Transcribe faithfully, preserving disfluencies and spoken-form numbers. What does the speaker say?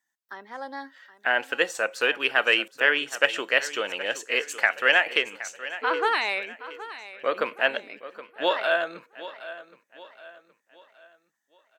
I'm Helena. And for this episode, we have a very special guest joining us. It's Catherine Atkins. Oh, hi. Oh, hi. Welcome. And welcome. What um what um what um